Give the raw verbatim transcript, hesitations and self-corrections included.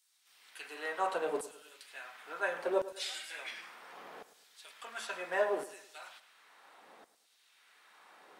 כדי ליהנות אני רוצה להיות קיים. לא יודע, אם אתה לא יודע, זהו. עכשיו, כל מה שאני אומר זה בא